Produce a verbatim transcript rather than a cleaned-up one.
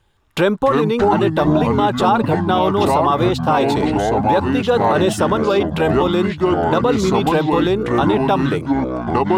ટ્રેમ્પોલિનિંગ અને ટમ્બલિંગમાં ચાર ઘટનાઓનો સમાવેશ થાય છે: વ્યક્તિગત અને સમન્વયિત ટ્રેમ્પોલિન, ડબલ મિની ટ્રેમ્પોલિન અને ટમ્બલિંગ.